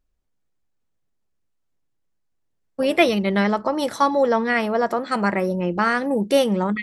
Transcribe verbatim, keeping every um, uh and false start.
อุ๊ยแต่อย่างน้อยๆเราก็มีข้อมูลแล้วไงว่าเราต้องทำอะไรยังไงบ้างหนูเก่งแล้วนะ